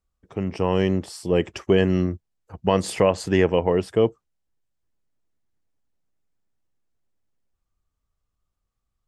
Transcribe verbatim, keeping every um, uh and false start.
conjoined, like, twin monstrosity of a horoscope.